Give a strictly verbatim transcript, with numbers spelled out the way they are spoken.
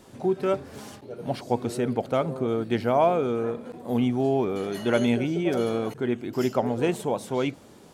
Écoute, moi je crois que c'est important que déjà, euh, au niveau euh, de la mairie, euh, que les, que les Cormozais soient, soient